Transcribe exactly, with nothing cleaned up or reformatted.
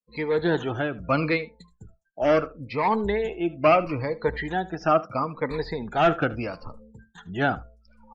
की वजह जो है बन गई और जॉन ने एक बार जो है कटरीना के साथ काम करने से इनकार कर दिया था। जी हाँ,